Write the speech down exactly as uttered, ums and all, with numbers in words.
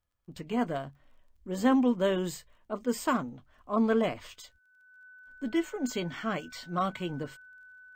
and together resembled those of the sun on the left. The difference in height marking the